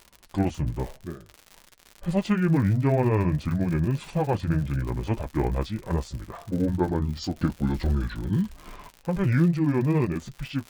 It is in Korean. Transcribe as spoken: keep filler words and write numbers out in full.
그렇습니다. 네. 회사 책임을 인정하라는 질문에는 수사가 진행 중이라면서 답변하지 않았습니다. 모험담만이 있었겠고요, 정해준. 한편 이은주 의원은 에스피씨